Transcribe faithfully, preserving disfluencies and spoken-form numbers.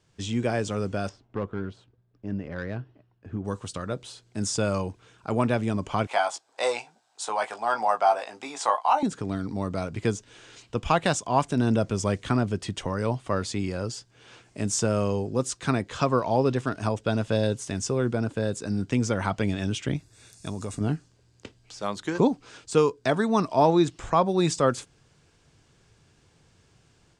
is you guys are the best brokers in the area who work with startups. And so I wanted to have you on the podcast, A, so I could learn more about it, and B, so our audience could learn more about it, because the podcasts often end up as like kind of a tutorial for our C E Os. And so let's kind of cover all the different health benefits, ancillary benefits, and the things that are happening in the industry. And we'll go from there. Sounds good. Cool. So everyone always probably starts